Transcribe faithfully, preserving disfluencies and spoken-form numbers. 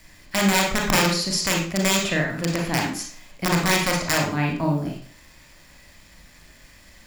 I now propose to state the nature of the defense in the briefest outline only.